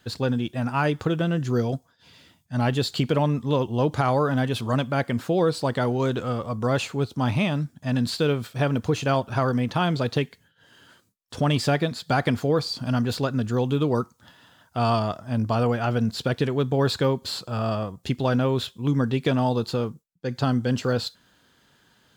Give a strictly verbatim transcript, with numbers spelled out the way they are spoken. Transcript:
Just letting it eat. And I put it in a drill and I just keep it on low, low power and I just run it back and forth like I would a, a brush with my hand. And instead of having to push it out however many times, I take twenty seconds back and forth and I'm just letting the drill do the work. Uh, and by the way, I've inspected it with borescopes. Uh, people I know, Lou Merdeka and all, that's a big time bench rest